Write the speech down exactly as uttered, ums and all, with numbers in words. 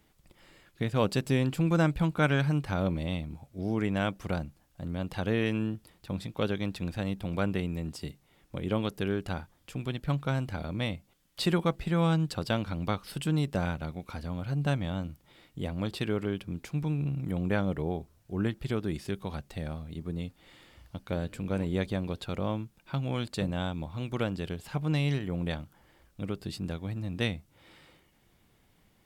그래서 어쨌든 충분한 평가를 한 다음에 뭐 우울이나 불안 아니면 다른 정신과적인 증상이 동반돼 있는지 뭐 이런 것들을 다 충분히 평가한 다음에 치료가 필요한 저장 강박 수준이다라고 가정을 한다면 이 약물 치료를 좀 충분 용량으로 올릴 필요도 있을 것 같아요. 이분이 아까 중간에 이야기한 것처럼 항우울제나 뭐 항불안제를 사분의 일 용량으로 드신다고 했는데